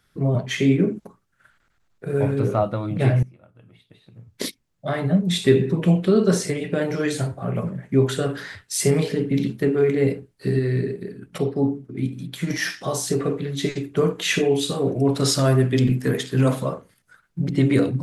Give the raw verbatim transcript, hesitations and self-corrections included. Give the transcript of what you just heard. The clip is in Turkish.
Ama şey yok. Orta Ee, sahada oyuncu yani eksiği vardır Beşiktaş'ta. aynen işte bu noktada da Semih bence o yüzden parlamıyor. Yoksa Semih'le birlikte böyle e, topu iki üç pas yapabilecek dört kişi olsa o orta sahayla birlikte işte Rafa bir de bir